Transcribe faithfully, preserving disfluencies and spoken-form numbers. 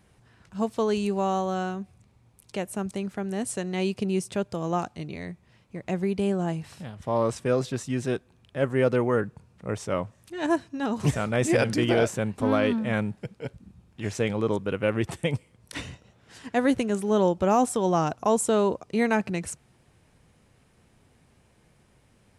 hopefully you all uh, get something from this, and now you can use choto a lot in your, your everyday life. Yeah, if all else fails, just use it every other word or so. Yeah, no. You sound nice and ambiguous and polite, mm. and you're saying a little bit of everything. Everything is little, but also a lot. Also, you're not going to explain